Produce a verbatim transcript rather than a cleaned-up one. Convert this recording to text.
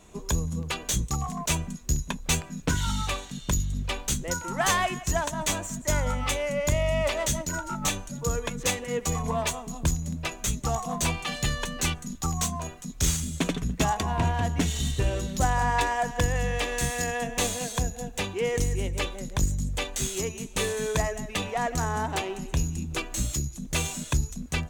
Let righteous stand for each and every one, because God is the Father, yes, yes, Creator and the Almighty.